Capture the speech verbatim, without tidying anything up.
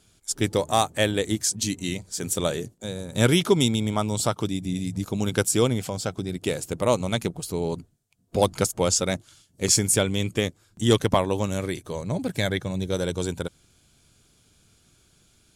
scritto A L X G E senza la E. eh, Enrico mi, mi, mi manda un sacco di, di, di comunicazioni, mi fa un sacco di richieste, però non è che questo podcast può essere essenzialmente io che parlo con Enrico, non perché Enrico non dica delle cose interessanti.